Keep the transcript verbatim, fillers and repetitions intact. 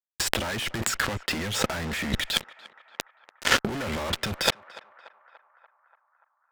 des Dreispitz-Quartiers einfügt. Unerwartet